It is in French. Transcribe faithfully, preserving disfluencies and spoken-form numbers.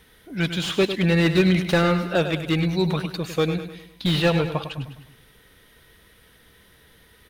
Je te souhaite une année deux mille quinze avec des nouveaux brittophones qui germent partout.